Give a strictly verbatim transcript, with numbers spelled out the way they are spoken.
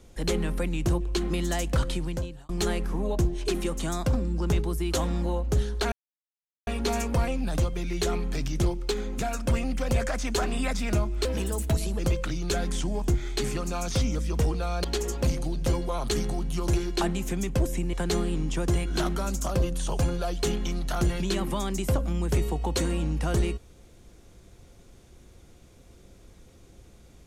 Then a friend it up. Me like cocky when it long like rope. If you can't angle me pussy can go. Wine, wine, wine, now your belly and peg it up. Girl queen when you catch it on the edge, you know. Me love pussy when me clean like soap. If you're not shave your put on. Be good you want, be good you get. And if you me pussy net no intro tech. Log on pan it something like the internet. Me have on this something if you fuck up your intellect.